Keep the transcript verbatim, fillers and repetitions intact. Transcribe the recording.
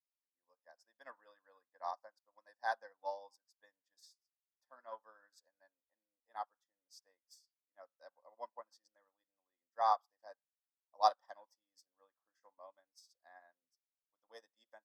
if you look at. So they've been a really, really good offense, but when they've had their lulls, it's been just turnovers and then inopportune mistakes. You know, at one point in the season, they were leading the league in drops. They've had a lot of penalties in really crucial moments, and with the way the defense